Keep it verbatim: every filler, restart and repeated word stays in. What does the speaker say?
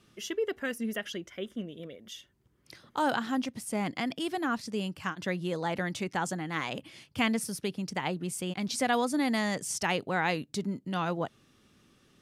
should be the person who's actually taking the image. Oh, one hundred percent. And even after the encounter a year later in two thousand eight, Candice was speaking to the A B C and she said, I wasn't in a state where I didn't know what